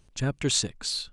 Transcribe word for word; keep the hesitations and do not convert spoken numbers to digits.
Chapter six.